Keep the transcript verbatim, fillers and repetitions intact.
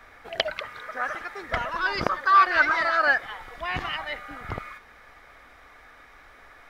Jadi ketinggalan. Ayo setar ya, merah. Enak nih.